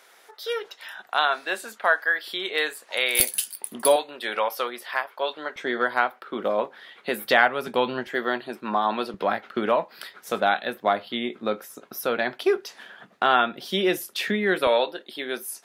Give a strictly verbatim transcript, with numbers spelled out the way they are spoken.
Cute. Um, this is Parker. He is a golden doodle, so he's half golden retriever, half poodle. His dad was a golden retriever and his mom was a black poodle, so that is why he looks so damn cute. Um, he is two years old. He was